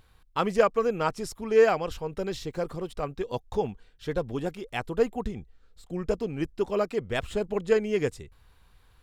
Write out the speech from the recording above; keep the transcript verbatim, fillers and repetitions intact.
আমি যে আপনাদের নাচের স্কুলে আমার সন্তানের শেখার খরচ টানতে অক্ষম সেটা বোঝা কি এতটাই কঠিন? স্কুলটা তো নৃত্যকলাকে ব্যবসার পর্যায়ে নিয়ে গেছে!